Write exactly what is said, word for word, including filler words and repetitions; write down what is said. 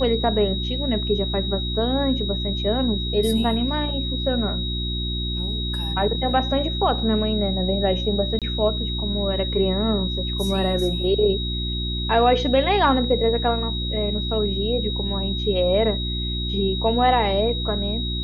ele tá bem antigo, né? Porque já faz bastante, bastante anos, ele Sim. não tá nem mais funcionando. Oh, cara. Mas eu tenho bastante foto, minha mãe, né? Na verdade, tem bastante foto de como eu era criança, de como sim, eu era bebê. Sim. Aí eu acho bem legal, né? Porque traz aquela é, nostalgia de como a gente era, de como era a época, né?